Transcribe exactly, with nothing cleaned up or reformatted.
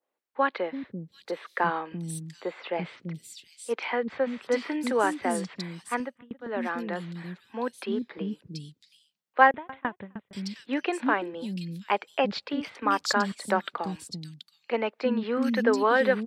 What if this calm, this rest, it helps us listen to ourselves and the people around us more deeply? While that happens, you can find me at h t smartcast dot com, connecting you to the world of